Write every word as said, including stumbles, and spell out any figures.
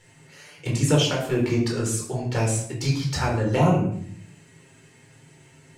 In dieser Staffel geht es um das digitale Lernen.